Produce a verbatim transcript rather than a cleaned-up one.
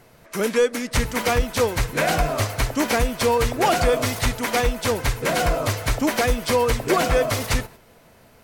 Twende bichi tukaenjoy leo, tukaenjoy wote bichi tukaenjoy leo, tukaenjoy twende bichi.